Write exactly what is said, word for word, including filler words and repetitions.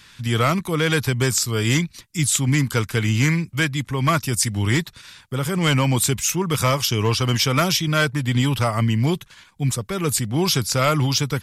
איראן כוללת היבט צבאי, עיצומים כלכליים ודיפלומטיה ציבורית, ולכן הוא אינו מוצא פסול בכך שראש הממשלה שינה את מדיניות העמימות, ומצפר לציבור שצה"ל הוא שתקף